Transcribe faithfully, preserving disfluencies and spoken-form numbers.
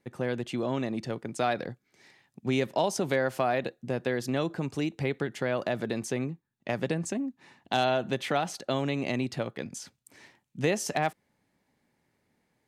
declare that you own any tokens either. We have also verified that there is no complete paper trail evidencing evidencing uh, the trust owning any tokens. This after